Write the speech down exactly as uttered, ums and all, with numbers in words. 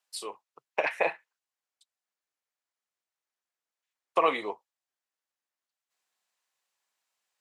Su. Sono vivo.